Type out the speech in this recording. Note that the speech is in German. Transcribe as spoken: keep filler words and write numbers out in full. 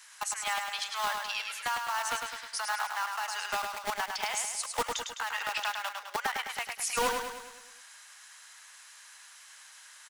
Das sind ja nicht nur die Impfnachweise, sondern auch Nachweise über Corona-Tests und eine überstandene Corona-Infektion.